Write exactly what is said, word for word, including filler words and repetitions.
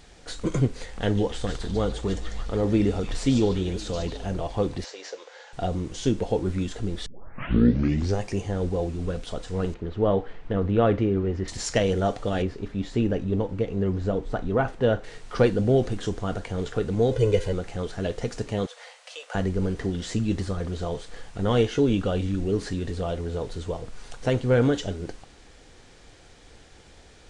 and what sites it works with, and I really hope to see you on the inside, and I hope to see some um, super hot reviews coming soon. Exactly how well your website's ranking as well. Now the idea is, is to scale up, guys. If you see that you're not getting the results that you're after, create the more PixelPipe accounts, create the more Ping F M accounts, Hello Text accounts, keep adding them until you see your desired results, and I assure you guys, you will see your desired results as well. Thank you very much, and